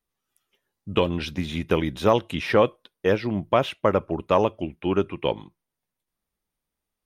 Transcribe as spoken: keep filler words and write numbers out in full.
Doncs digitalitzar el Quixot és un pas per a portar la cultura a tothom.